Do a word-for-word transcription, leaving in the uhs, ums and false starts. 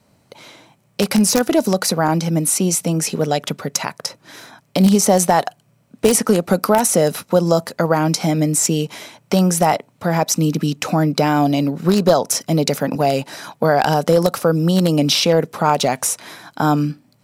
a conservative looks around him and sees things he would like to protect. And he says that basically a progressive would look around him and see things that perhaps need to be torn down and rebuilt in a different way, where uh, they look for meaning in shared projects. Um,